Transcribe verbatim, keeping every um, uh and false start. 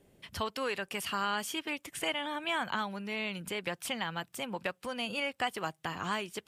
저도 이렇게 사십 일 특세를 하면 아 오늘 이제 며칠 남았지 뭐 몇 분의 일까지 왔다. 아 이제